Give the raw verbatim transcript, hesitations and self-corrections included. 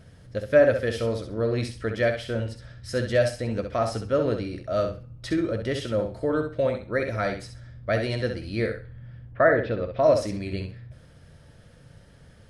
The Fed officials released projections suggesting the possibility of two additional quarter-point rate hikes by the end of the year. Prior to the policy meeting,